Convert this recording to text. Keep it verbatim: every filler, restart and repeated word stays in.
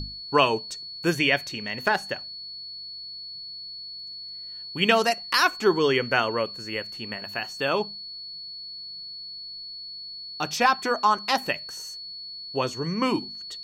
wrote the Z F T Manifesto. We know that after William Bell wrote the Z F T Manifesto, a chapter on ethics was removed